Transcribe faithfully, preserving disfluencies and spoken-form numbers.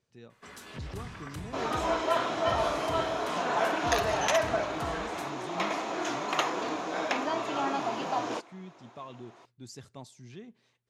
Dis-toi que même... Il parle de, de certains sujets